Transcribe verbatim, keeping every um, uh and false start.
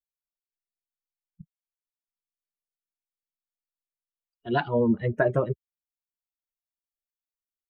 لا هو انت انت